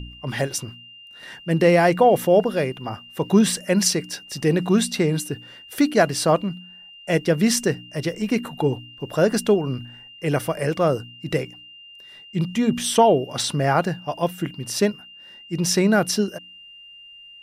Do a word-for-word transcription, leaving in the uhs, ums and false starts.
om halsen. Men da jeg i går forberedte mig for Guds ansigt til denne gudstjeneste, fik jeg det sådan, at jeg vidste, at jeg ikke kunne gå på prædikestolen eller for alteret i dag. En dyb sorg og smerte har opfyldt mit sind. I den senere tid